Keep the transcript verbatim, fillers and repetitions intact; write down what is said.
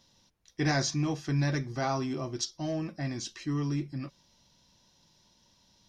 It has no phonetic value of its own and is purely an